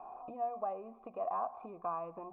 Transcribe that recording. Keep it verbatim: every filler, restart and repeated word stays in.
you know, ways to get out to you guys and